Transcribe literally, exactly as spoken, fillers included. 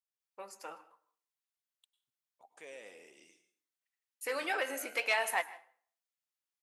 Justo. Ok. Según yo, a veces sí te quedas ahí.